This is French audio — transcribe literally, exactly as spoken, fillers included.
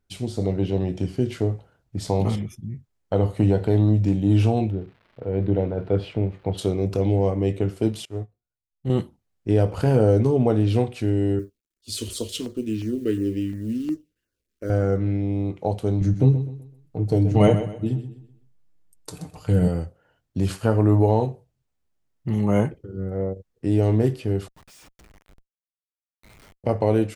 ça n'avait jamais été fait, tu vois. Et c'est en Ouais, dessous. bah, c'est lui. Alors qu'il y a quand même eu des légendes euh, de la natation. Je pense euh, notamment à Michael Phelps, tu vois. Mm. Et après, euh, non, moi, les gens que, qui sont ressortis un peu des J O, bah, il y avait eu lui, euh, Antoine Dupont. Antoine Dupont, Ouais, oui. Après, euh, les frères Lebrun. ouais. euh, et un mec, euh, je crois pas parler,